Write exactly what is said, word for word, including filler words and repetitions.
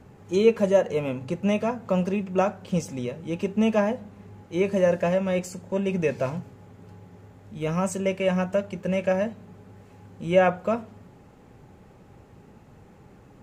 एक हजार M M कितने का कंक्रीट ब्लॉक खींच लिया। ये कितने का है, एक हजार का है। मैं इसको लिख देता हूँ, यहाँ से लेके यहाँ तक कितने का है, ये आपका